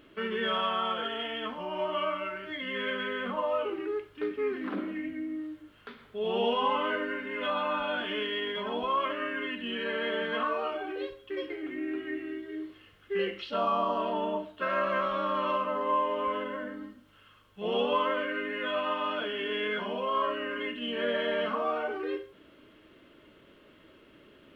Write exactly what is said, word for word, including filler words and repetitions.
Fix auf der Rhein, Holja, Holje, Holje.